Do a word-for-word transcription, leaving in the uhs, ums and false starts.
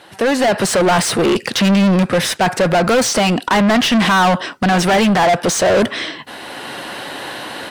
Thursday episode last week, Changing Your Perspective About Ghosting, I mentioned how when I was writing that episode,